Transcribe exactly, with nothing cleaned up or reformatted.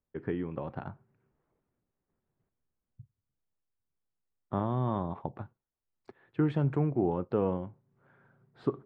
也可以用到它。啊，好吧，就是像中国的，所